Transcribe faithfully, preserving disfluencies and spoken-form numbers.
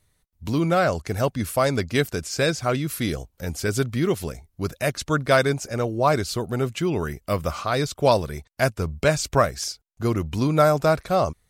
Blue Nile can help you find the gift that says how you feel and says it beautifully, with expert guidance and a wide assortment of jewelry of the highest quality at the best price. Go to Blue Nile dot com